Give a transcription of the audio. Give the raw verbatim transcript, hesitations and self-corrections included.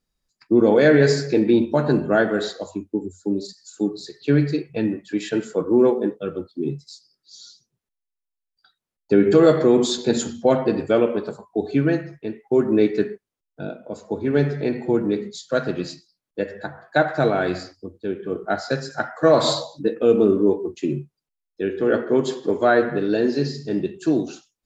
Rural areas can be important drivers of improving food security and nutrition for rural and urban communities. Territorial approach can support the development of a coherent and coordinated uh, of coherent and coordinated strategies that cap capitalize on territorial assets across the urban-rural continuum. Territorial approach provide the lenses and the tools